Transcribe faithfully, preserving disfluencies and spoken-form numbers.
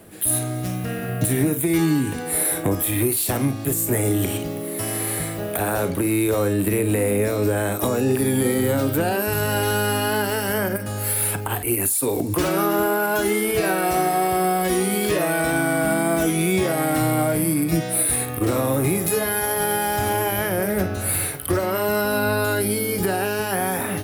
Du er vill og du er kjempesnill. Jeg blir aldri lei av deg, aldri lei av deg. Jeg er så glad i deg, glad i deg, glad i deg.